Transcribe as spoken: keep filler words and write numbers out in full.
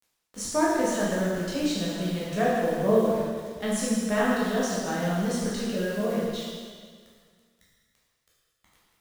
The Spartacus had the reputation of being a dreadful roller, and seemed bound to justify it on this particular voyage.